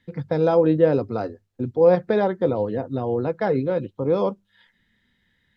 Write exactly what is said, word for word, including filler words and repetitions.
que está en la orilla de la playa. Él puede esperar que la olla- la ola caiga, el historiador,